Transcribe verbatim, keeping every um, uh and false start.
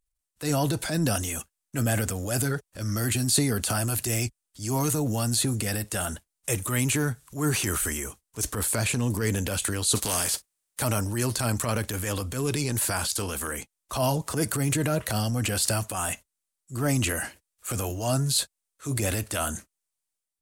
They all depend on you. No matter the weather, emergency, or time of day, you're the ones who get it done. At Grainger, we're here for you with professional-grade industrial supplies. Count on real-time product availability and fast delivery. Call, click Grainger dot com, or just stop by. Grainger, for the ones who get it done.